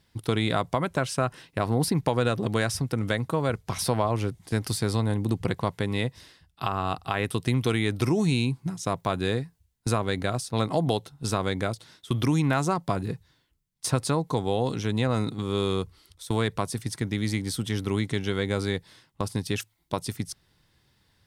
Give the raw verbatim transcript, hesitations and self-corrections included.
ktorý, a pamätáš sa, ja musím povedať, lebo ja som ten Vancouver pasoval, že tento sezóne oni budú prekvapenie a, a je to tým, ktorý je druhý na západe za Vegas, len obod za Vegas, sú druhý na západe. Celkovo, že nielen v svojej pacifickej divízii, kde sú tiež druhý, keďže Vegas je vlastne tiež pacifický